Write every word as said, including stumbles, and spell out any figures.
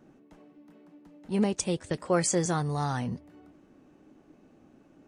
You may take the courses online.